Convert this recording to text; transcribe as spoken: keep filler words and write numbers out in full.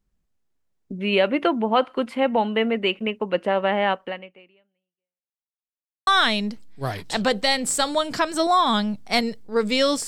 जी, अभी तो बहुत कुछ है बॉम्बे में देखने को बचा हुआ है, आप planetarium mind. Right. But then someone comes along and reveals